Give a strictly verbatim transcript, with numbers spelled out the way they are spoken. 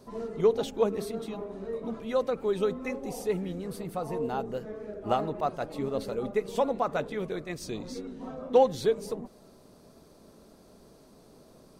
e outras coisas nesse sentido. E outra coisa, oitenta e seis meninos sem fazer nada lá no Patativa da Açaí. Só no Patativa tem oitenta e seis. Todos eles são